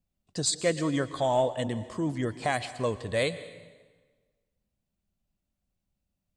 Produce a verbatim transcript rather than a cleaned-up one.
To schedule your call and improve your cash flow today,